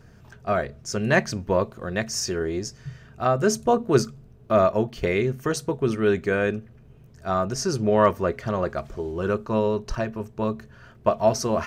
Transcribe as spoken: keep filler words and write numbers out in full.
All right, so next book or next series. Uh, this book was uh, okay. The first book was really good. Uh, this is more of like kind of like a political type of book, but also